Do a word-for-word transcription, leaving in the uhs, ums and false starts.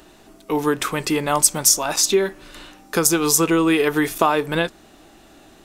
over twenty announcements last year, because it was literally every five minutes.